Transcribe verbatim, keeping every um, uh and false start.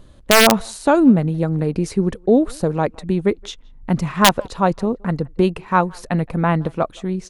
There are so many young ladies who would also like to be rich and to have a title and a big house and a command of luxuries.